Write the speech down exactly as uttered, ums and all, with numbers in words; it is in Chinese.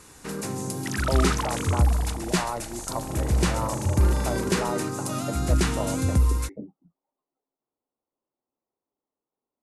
奧薩格是阿爾及利亞姆西拉省的一座城市。